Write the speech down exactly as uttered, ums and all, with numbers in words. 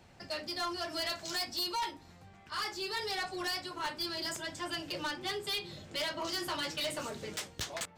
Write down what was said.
करती रहूंगी और मेरा पूरा जीवन आजीवन मेरा पूरा जो भारतीय महिला सुरक्षा संघ के माध्यम से मेरा बहुजन समाज के लिए समर्पित है।